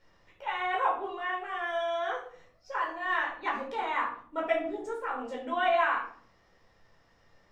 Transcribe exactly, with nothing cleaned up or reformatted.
แกขอบคุณมากนะฉันอะอยากให้แกมาเป็นเพื่อนเจ้าสาวของฉันด้วยอะ